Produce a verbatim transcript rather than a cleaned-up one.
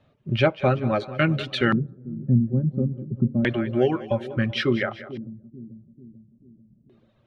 Japan was undeterred and went on to occupy the whole of Manchuria.